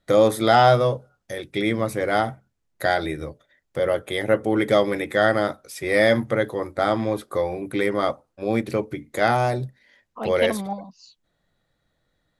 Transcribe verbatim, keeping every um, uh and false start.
Todos lados el clima será cálido, pero aquí en República Dominicana siempre contamos con un clima muy tropical. Ay, por qué eso, hermoso.